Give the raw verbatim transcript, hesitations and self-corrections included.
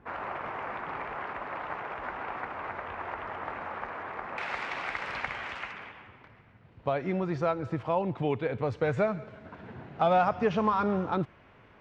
Bei ihm muss ich sagen, ist die Frauenquote etwas besser. Aber habt ihr schon mal an, an